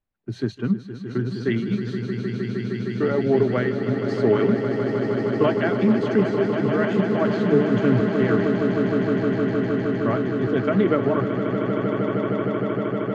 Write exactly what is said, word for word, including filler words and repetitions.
the system, through the sea, through our waterways, into the soil. Like our industry systems are actually quite small in terms of area. Right? It's only about one or two.